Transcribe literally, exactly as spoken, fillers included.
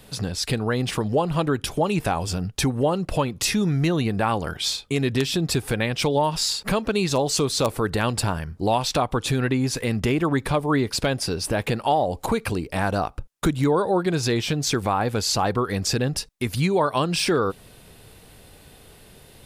business can range from one hundred twenty thousand dollars to one point two million dollars. In addition to financial loss, companies also suffer downtime, lost opportunities, and data recovery expenses that can all quickly add up. Could your organization survive a cyber incident? If you are unsure,